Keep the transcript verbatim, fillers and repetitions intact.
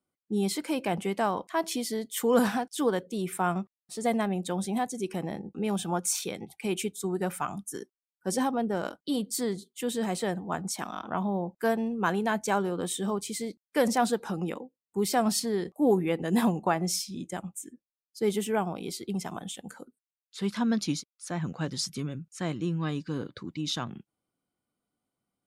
你也是可以感觉到他其实除了他住的地方是在难民中心，他自己可能没有什么钱可以去租一个房子，可是他们的意志就是还是很顽强啊。然后跟玛丽娜交流的时候，其实更像是朋友，不像是雇员的那种关系这样子，所以就是让我也是印象蛮深刻的。所以他们其实在很快的时间内在另外一个土地上